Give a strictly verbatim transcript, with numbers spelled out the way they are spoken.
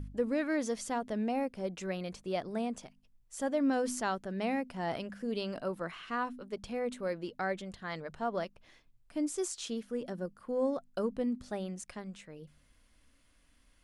The rivers of South America drain into the Atlantic. Southernmost South America, including over half of the territory of the Argentine Republic, consists chiefly of a cool, open plains country.